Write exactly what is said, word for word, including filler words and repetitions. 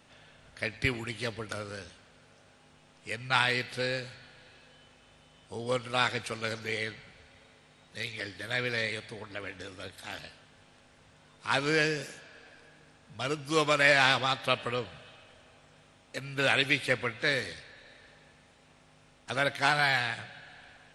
கட்டி முடிக்கப்பட்டது. என்ன ஆயிற்று? ஒவ்வொன்றாக சொல்லுகின்றேன், நீங்கள் நினைவிலே ஏற்றுக்கொள்ள வேண்டியதற்காக. அது மருத்துவமனையாக மாற்றப்படும் என்று அறிவிக்கப்பட்டு அதற்கான